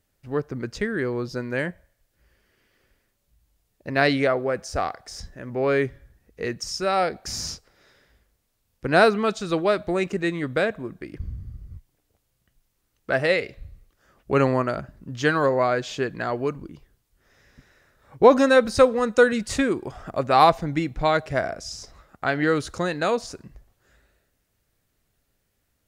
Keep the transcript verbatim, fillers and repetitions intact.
worth of material was in there. And now you got wet socks. And boy, it sucks. But not as much as a wet blanket in your bed would be. But hey, we don't want to generalize shit now, would we? Welcome to episode one thirty-two of the Off and Beat podcast. I'm your host, Clint Nelson.